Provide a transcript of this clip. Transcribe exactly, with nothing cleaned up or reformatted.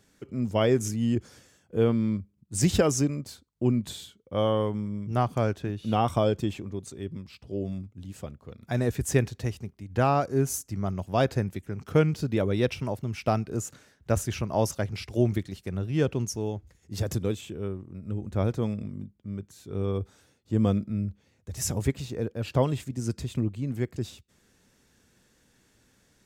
weil sie ähm, sicher sind und ähm, nachhaltig. nachhaltig und uns eben Strom liefern können. Eine effiziente Technik, die da ist, die man noch weiterentwickeln könnte, die aber jetzt schon auf einem Stand ist, dass sie schon ausreichend Strom wirklich generiert und so. Ich hatte neulich äh, eine Unterhaltung mit, mit äh, jemandem. Das ist auch wirklich er- erstaunlich, wie diese Technologien wirklich